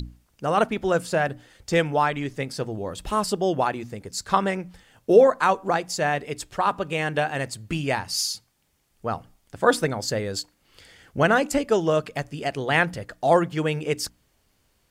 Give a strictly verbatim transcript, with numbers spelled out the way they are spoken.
Now, a lot of people have said, Tim, why do you think civil war is possible? Why do you think it's coming? Or outright said it's propaganda and it's B S. Well, the first thing I'll say is when I take a look at The Atlantic arguing it's